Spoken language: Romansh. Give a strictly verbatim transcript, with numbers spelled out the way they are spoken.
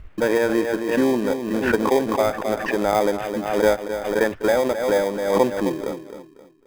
La realisazione in second parc naziunal en Svizra pren pleuna pleuna contura.